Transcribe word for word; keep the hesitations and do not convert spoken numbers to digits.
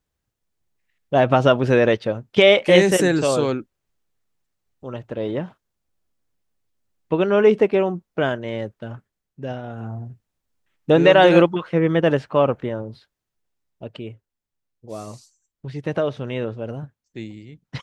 La vez pasada puse derecho. ¿Qué ¿Qué es es el el Sol? Sol? Una estrella. ¿Por qué no leíste que era un planeta? Da. ¿De ¿Dónde era dónde el era? grupo Heavy Metal Scorpions? Aquí. Wow. Pusiste Estados Unidos, ¿verdad? Sí.